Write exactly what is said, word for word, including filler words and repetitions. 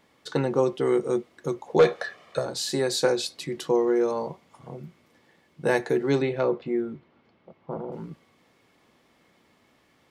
just going to go through a, a quick uh, C S S tutorial um, that could really help you um,